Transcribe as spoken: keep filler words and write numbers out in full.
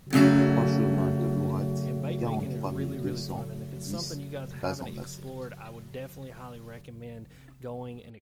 trois chemin de Lourette, quarante-trois mille deux cents dix Bazan-Bassett.